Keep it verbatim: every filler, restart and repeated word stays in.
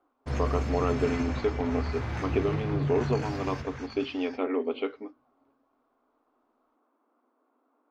Fakat morallerinin yüksek olması, Makedonya'nın zor zamanlar atlatması için yeterli olacak mı?